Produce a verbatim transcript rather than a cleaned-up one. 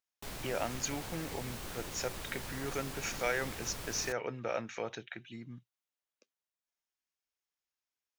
Ihr Ansuchen um Rezeptgebührenbefreiung ist bisher unbeantwortet geblieben.